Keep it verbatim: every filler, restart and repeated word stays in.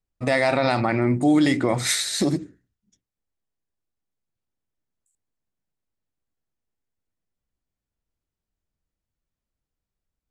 Te agarra la mano en público.